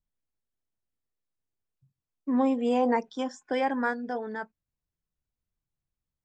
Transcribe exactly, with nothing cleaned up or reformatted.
Muy bien, aquí estoy armando una